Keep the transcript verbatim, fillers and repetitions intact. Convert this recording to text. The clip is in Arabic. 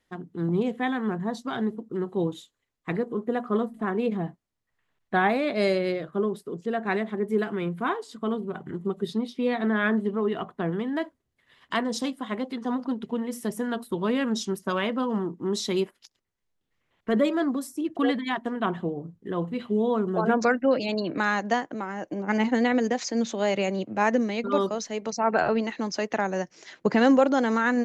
ان هي فعلا ملهاش بقى نق- نقاش. حاجات قلت لك خلاص عليها، تعالى آه خلاص قلت لك عليها الحاجات دي لا ما ينفعش، خلاص بقى ما تناقشنيش فيها، انا عندي رؤية اكتر منك. انا شايفة حاجات انت ممكن تكون لسه سنك صغير مش مستوعبها ومش شايفها. فدايما بصي كل ده يعتمد على الحوار، لو في حوار ما وانا بين. برضو يعني مع ده، مع مع ان احنا نعمل ده في سن صغير، يعني بعد ما يكبر خلاص هيبقى صعب قوي ان احنا نسيطر على ده. وكمان برضو انا مع ان